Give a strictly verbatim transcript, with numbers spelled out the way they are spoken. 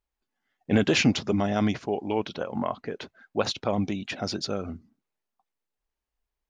In addition to the Miami-Fort Lauderdale market, West Palm Beach has its own.